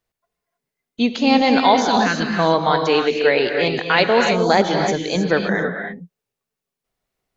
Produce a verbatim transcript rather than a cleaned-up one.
Buchanan also has a poem on David Great in "Idyls and Legends of Inverburn".